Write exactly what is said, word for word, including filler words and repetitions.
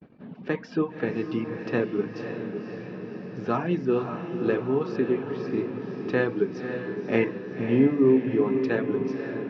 Fexofenadine tablets, Xyzal levocetirizine tablets, and Neurobion tablets.